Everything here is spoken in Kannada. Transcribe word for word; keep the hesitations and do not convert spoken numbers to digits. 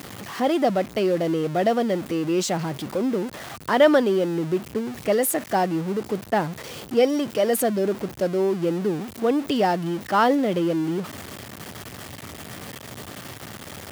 ಹರಿದ ಬಟ್ಟೆಯೊಡನೆ ಬಡವನಂತೆ ವೇಷ ಹಾಕಿಕೊಂಡು ಅರಮನೆಯನ್ನು ಬಿಟ್ಟು ಕೆಲಸಕ್ಕಾಗಿ ಹುಡುಕುತ್ತಾ ಎಲ್ಲಿ ಕೆಲಸ ದೊರಕುತ್ತದೋ ಎಂದು ಒಂಟಿಯಾಗಿ ಕಾಲ್ನಡೆಯಲ್ಲಿ